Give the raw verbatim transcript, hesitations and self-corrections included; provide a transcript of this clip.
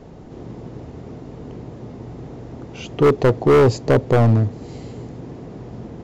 что такое стапаны